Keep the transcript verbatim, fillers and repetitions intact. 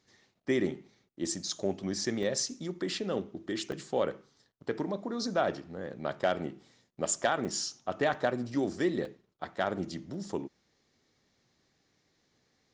terem esse desconto no I C M S e o peixe não, o peixe está de fora. Até por uma curiosidade, né? Na carne, nas carnes, até a carne de ovelha, a carne de búfalo,